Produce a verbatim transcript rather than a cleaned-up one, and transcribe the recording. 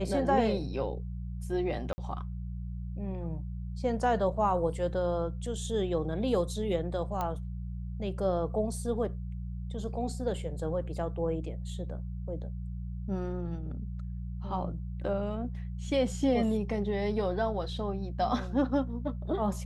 能力有资源的话，嗯，现在的话，我觉得就是有能力有资源的话，那个公司会，就是公司的选择会比较多一点。是的，会的。嗯，好的，谢谢你，感觉有让我受益到。哦。